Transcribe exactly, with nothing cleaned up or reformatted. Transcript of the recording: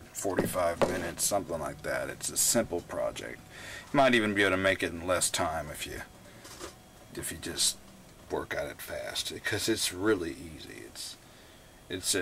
forty-five minutes, something like that. It's a simple project. You might even be able to make it in less time if you if you just work at it fast, because it's really easy. It's it's a